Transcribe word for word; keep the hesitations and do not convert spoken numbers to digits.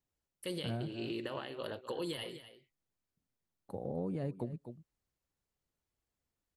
Cái giày À, thì đâu ai gọi là cổ giày. cổ giày cũng